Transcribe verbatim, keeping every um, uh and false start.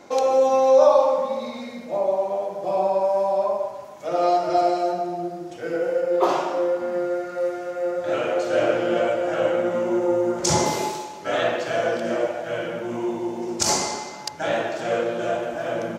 Bethlehem, Bethlehem,